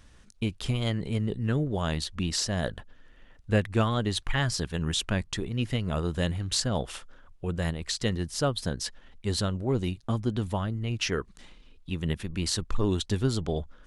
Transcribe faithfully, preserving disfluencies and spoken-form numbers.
It can in no wise be said that God is passive in respect to anything other than himself, or that extended substance is unworthy of the divine nature, even if it be supposed divisible